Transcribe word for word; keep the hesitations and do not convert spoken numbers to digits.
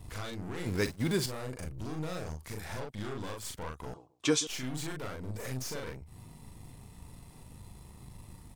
kind ring that you design at Blue Nile can help your love sparkle. Just choose your diamond and setting.